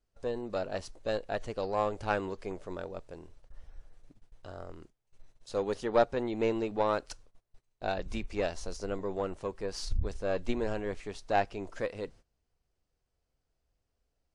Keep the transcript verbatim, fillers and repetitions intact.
but I spent I take a long time looking for my weapon. Um, so with your weapon, you mainly want uh, D P S as the number one focus. With a Demon Hunter, if you're stacking crit hit